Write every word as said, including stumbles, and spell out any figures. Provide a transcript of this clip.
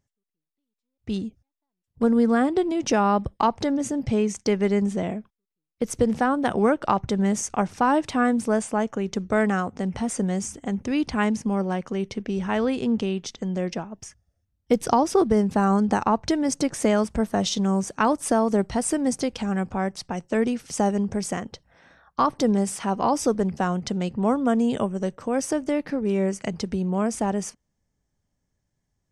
B. When we land a new job, optimism pays dividends there. It's been found that work optimists are five times less likely to burn out than pessimists and three times more likely to be highly engaged in their jobs. It's also been found that optimistic sales professionals outsell their pessimistic counterparts by thirty-seven percent. Optimists have also been found to make more money over the course of their careers and to be more satisfied.